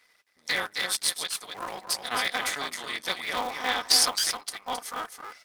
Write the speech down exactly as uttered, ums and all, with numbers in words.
their gifts with the world, and I, I truly believe that we all have something to offer.